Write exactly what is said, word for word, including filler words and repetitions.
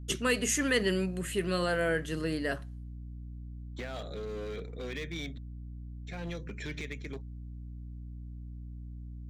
çıkmayı düşünmedin mi bu firmalar aracılığıyla? Ya e, öyle bir imkan yoktu. Türkiye'deki